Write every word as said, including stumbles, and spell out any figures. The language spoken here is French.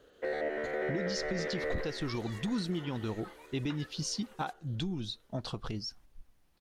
Le dispositif coûte à ce jour douze millions d'euros et bénéficie à douze entreprises.